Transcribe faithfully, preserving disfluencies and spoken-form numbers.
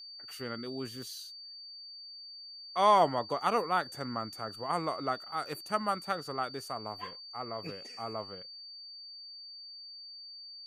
action, and it was just, oh my god, I don't like ten man tags, but I love like I, if ten man tags are like this, I love it. I love it. I love it.